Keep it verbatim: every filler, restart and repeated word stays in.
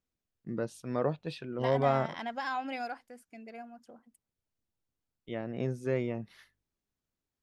بس ما روحتش اللي لا هو انا بقى. انا بقى عمري ما روحت اسكندريه ومطروح دي. يعني ايه ازاي يعني؟